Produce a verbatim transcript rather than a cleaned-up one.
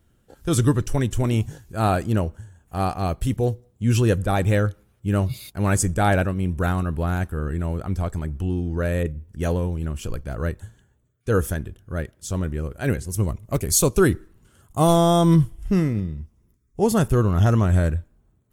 There was a group of twenty twenty, uh, you know, uh, uh, people usually have dyed hair, you know. And when I say dyed, I don't mean brown or black or, you know, I'm talking like blue, red, yellow, you know, shit like that, right? They're offended, right? So I'm going to be a little... Anyways, let's move on. Okay, so three. Um, hmm. What was my third one I had in my head?